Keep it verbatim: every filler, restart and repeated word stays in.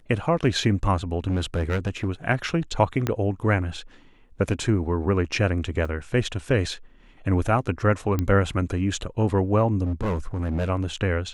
It hardly seemed possible to Miss Baker that she was actually talking to Old Grannis, that the two were really chatting together, face to face, and without the dreadful embarrassment that used to overwhelm them both when they met on the stairs.